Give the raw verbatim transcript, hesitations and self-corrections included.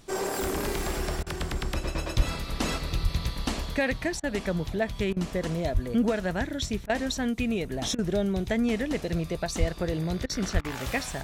Carcasa de camuflaje impermeable, guardabarros y faros antiniebla. Su dron montañero le permite pasear por el monte sin salir de casa.